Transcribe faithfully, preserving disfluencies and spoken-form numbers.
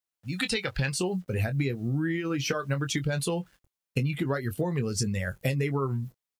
you could take a pencil, but it had to be a really sharp number two pencil, and you could write your formulas in there. And they were